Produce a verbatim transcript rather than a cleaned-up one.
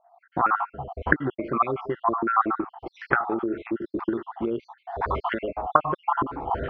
information on um, how we use